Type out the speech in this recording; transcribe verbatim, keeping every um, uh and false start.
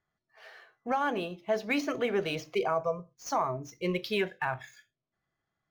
Ronnie has recently released the album "Songs in the Key of F".